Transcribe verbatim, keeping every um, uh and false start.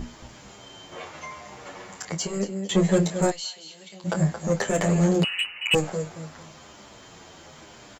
Где живет Вася Юренко, микрорайон.